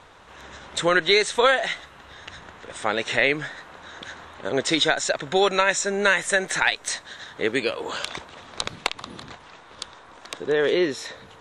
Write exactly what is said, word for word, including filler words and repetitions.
two hundred years for it, but it finally came. I'm going to teach you how to set up a board nice and nice and tight. Here we go. So there it is.